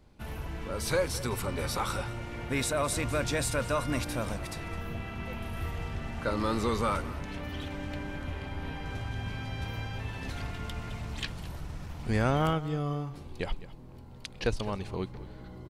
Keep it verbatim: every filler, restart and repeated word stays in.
Was hältst du von der Sache? Wie es aussieht, war Jester doch nicht verrückt. Kann man so sagen. Ja, wir... Ja, ja. Jester war nicht verrückt.